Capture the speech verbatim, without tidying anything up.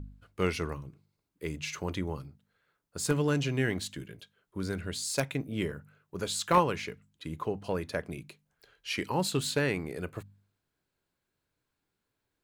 Bergeron, age twenty-one, a civil engineering student who was in her second year with a scholarship to École Polytechnique. She also sang in a